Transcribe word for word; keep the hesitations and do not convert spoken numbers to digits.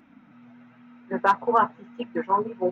Le parcours artistique de Jean-Louis Bonpland.